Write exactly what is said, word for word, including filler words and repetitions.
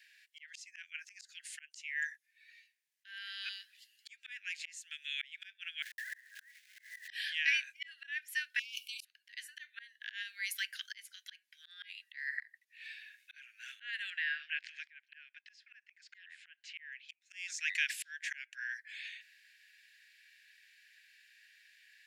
You ever see that one? I think it's called Frontier. Uh, you might like Jason Momoa. You might want to watch it. Yeah. I do, but I'm so bad. There's, isn't there one uh, where he's like, called, it's called like Blind or... I don't know. I don't know. I'm going to have to look it up now. But this one I think is called Frontier, and he plays okay. like a fur trapper.